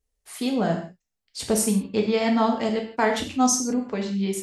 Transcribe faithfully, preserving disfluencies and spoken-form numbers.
Fila, tipo assim, ele é, no, ele é parte do nosso grupo hoje em dia.